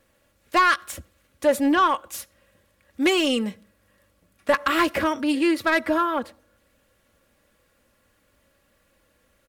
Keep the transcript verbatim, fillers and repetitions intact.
That does not mean that I can't be used by God.